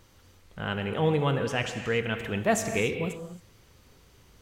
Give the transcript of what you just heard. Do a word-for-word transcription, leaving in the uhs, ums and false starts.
Um, and the only one that was actually brave enough to investigate was